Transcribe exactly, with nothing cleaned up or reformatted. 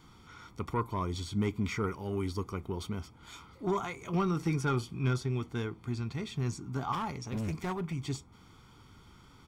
the poor quality, just making sure it always looked like Will Smith. Well, I, one of the things I was noticing with the presentation is the eyes. I mm. think that would be just